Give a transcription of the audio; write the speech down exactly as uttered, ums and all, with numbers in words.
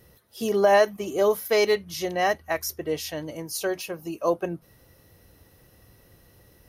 He led the ill-fated Jeannette expedition in search of the open